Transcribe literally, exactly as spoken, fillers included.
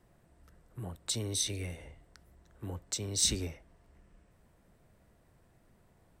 멋진 시계, 멋진 시계.